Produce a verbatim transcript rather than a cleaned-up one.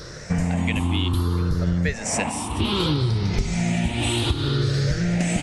I'm gonna be a physicist.